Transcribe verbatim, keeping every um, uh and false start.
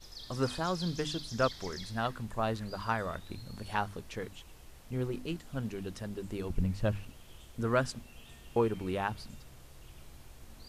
Of the thousand bishops and upwards now comprising the hierarchy of the Catholic Church, nearly eight hundred attended the opening session, the rest unavoidably absent.